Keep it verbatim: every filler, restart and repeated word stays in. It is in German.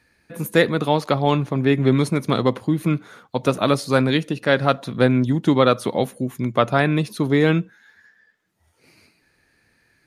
ein Statement rausgehauen, von wegen, wir müssen jetzt mal überprüfen, ob das alles so seine Richtigkeit hat, wenn YouTuber dazu aufrufen, Parteien nicht zu wählen.